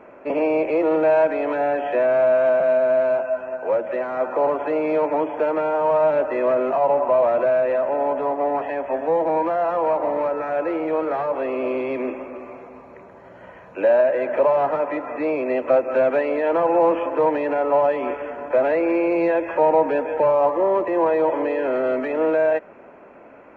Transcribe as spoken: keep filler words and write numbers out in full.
إلا بما شاء وسع كرسيه السماوات والأرض ولا يؤوده حفظهما وهو العلي العظيم. لا إكراه في الدين قد تبين الرشد من الغي فمن يكفر بالطاغوت ويؤمن بالله